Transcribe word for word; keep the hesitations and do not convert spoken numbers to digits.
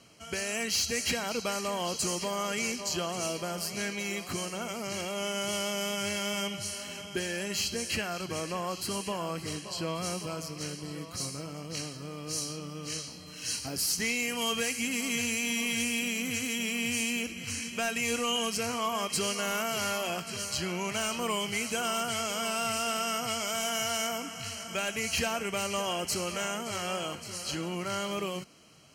بهشت کربلا تو با هیچ جا عوض نمی کنم، بهشت کربلا تو با هیچ جا عوض نمی کنم. هستیمو بگیر ولی روزه ها تو نه، جونم رو میدم ولی کربلا تو نه، جونم رو